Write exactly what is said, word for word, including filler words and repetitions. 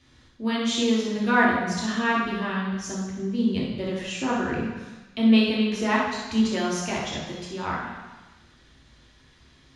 when she is in the gardens, to hide behind some convenient bit of shrubbery, and make an exact detail sketch of the tiara.